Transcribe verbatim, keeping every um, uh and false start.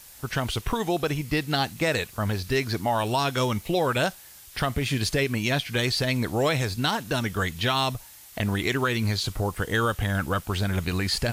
for Trump's approval, but he did not get it. From his digs at Mar-a-Lago in Florida, Trump issued a statement yesterday saying that Roy has not done a great job and reiterating his support for heir apparent Representative Elise Stefanik.